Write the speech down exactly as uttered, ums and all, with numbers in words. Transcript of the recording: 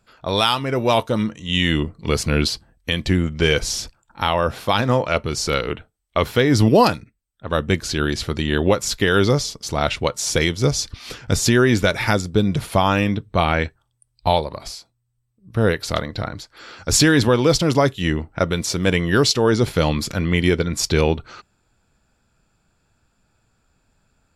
allow me to welcome you, listeners, into this, our final episode of phase one of our big series for the year, What Scares Us slash What Saves Us, a series that has been defined by all of us. Very exciting times. A series where listeners like you have been submitting your stories of films and media that instilled